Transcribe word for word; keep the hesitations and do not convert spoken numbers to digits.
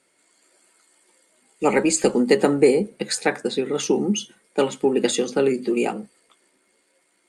La revista conté també extractes i resums de les publicacions de l'editorial.